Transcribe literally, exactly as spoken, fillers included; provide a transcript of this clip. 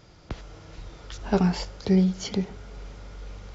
растлитель